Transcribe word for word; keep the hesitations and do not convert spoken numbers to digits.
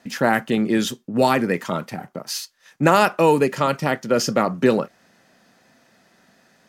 tracking is, why do they contact us? Not, oh, they contacted us about billing.